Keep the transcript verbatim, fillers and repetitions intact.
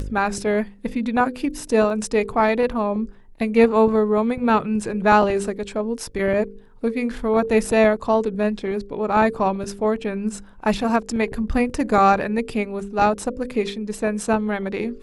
Master, if you do not keep still and stay quiet at home, and give over roaming mountains and valleys like a troubled spirit, looking for what they say are called adventures, but what I call misfortunes, I shall have to make complaint to God and the king with loud supplication to send some remedy.